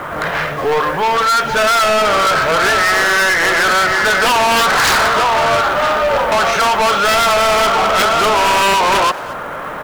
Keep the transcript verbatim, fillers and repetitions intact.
قربون تحریر صداد باشا بازم ازاد